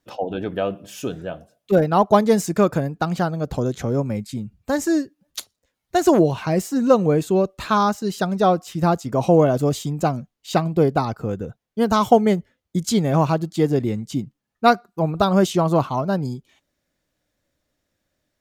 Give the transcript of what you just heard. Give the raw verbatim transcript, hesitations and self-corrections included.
投的就比较顺这样子。对，然后关键时刻可能当下那个投的球又没进，但是但是我还是认为说他是相较其他几个后卫来说心脏相对大颗的，因为他后面一进了以后他就接着连进，那我们当然会希望说好，那你